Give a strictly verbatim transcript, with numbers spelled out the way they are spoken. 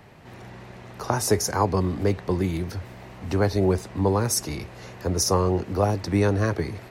Classics album Make Believe, duetting with Molaskey, and the song Glad to Be Unhappy.